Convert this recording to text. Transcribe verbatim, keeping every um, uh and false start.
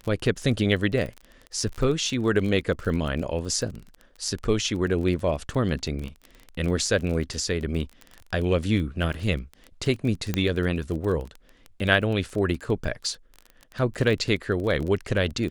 Well, I kept thinking every day, suppose she were to make up her mind all of a sudden. Suppose she were to leave off tormenting me, and were suddenly to say to me, I love you, not him. Take me to the other end of the world, and I'd only forty kopecks. How could I take her away? What could I do?